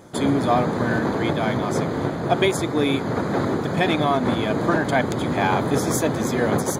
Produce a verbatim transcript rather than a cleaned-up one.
Two is auto printer, three diagnostic. Uh, basically, depending on the uh, printer type that you have, this is set to zero. It's